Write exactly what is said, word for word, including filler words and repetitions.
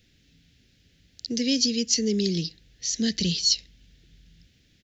Две девицы на мели смотреть.